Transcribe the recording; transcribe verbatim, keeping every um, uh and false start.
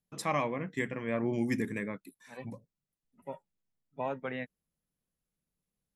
अच्छा रहा होगा ना थिएटर में यार वो मूवी देखने का कि- अरे ब- बहुत बढ़िया।